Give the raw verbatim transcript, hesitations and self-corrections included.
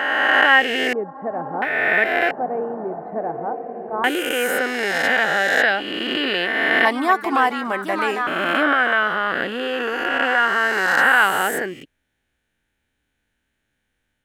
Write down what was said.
निर्झरः परई निर्झरः कालिकेसं निर्झरः च इमे कन्याकुमारी मण्डले विद्यमानाः अन्ये निर्झराः सन्ति।